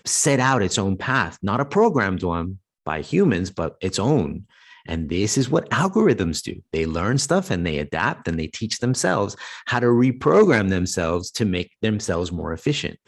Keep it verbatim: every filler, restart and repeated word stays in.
set out its own path, not a programmed one by humans, but its own. And this is what algorithms do. They learn stuff and they adapt and they teach themselves how to reprogram themselves to make themselves more efficient.